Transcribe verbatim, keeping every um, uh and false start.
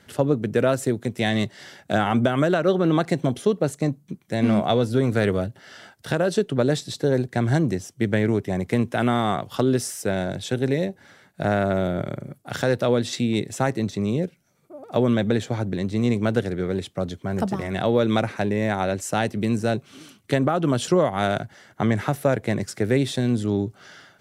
متفوق بالدراسة وكنت يعني عم بعملها رغم إنه ما كنت مبسوط، بس كنت إنه I was doing very well. تخرجت وبلشت أشتغل كمهندس ببيروت. يعني كنت أنا بخلص شغلي أخذت أول شيء سايت انجينير. أول ما يبلش واحد بالإنجينيرينج ما دغري ببلش بروجكت مانجر. يعني أول مرحلة على السايت بينزل كان بعده مشروع عم ينحفر، كان اكسكافيشنز و